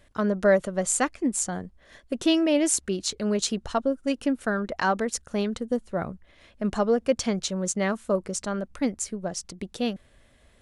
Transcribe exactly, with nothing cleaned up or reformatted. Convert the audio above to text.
On the birth of a second son, the king made a speech in which he publicly confirmed Albert's claim to the throne, and public attention was now focused on the prince who was to be king.